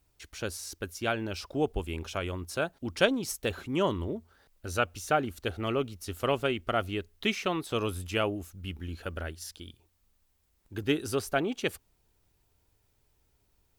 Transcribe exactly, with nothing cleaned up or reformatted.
przez specjalne szkło powiększające, uczeni z Technionu zapisali w technologii cyfrowej prawie tysiąc rozdziałów Biblii hebrajskiej. Gdy zostaniecie w